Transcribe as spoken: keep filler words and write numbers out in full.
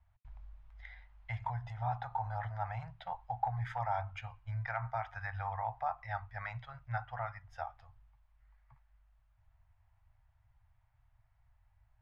È coltivato come ornamento o come foraggio in gran parte dell'Europa è ampiamente naturalizzato.